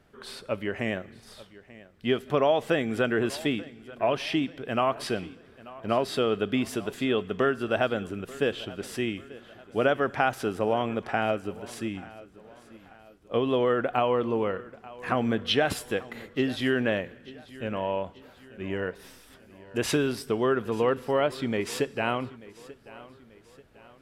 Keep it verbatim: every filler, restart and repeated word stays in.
of your hands. You have put all things under his feet, all sheep and oxen, and also the beasts of the field, the birds of the heavens, and the fish of the sea, whatever passes along the paths of the sea. O Lord, our Lord, how majestic is your name in all the earth. This is the word of the Lord for us. You may sit down.